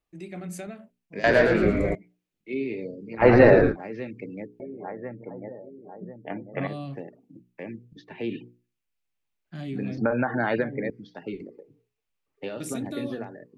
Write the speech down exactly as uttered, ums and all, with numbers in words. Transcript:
دي كمان سنة لا لا لا لا لا. دي دي عايزة عايزة إمكانيات، عايزة إمكانيات، يعني إمكانيات، اه. فاهم، مستحيل ايوه، ايوه. بالنسبة لنا إحنا، عايزة إمكانيات مستحيلة. هي بس أصلا انت هتنزل على